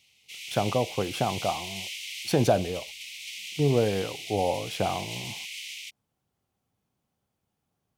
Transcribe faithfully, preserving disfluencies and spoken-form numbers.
想过回香港，现在没有，因为我想